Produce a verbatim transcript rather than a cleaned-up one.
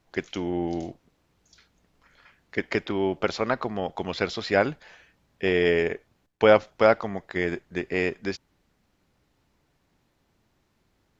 que tu, que, que tu persona como, como ser social eh, pueda, pueda como que de- eh,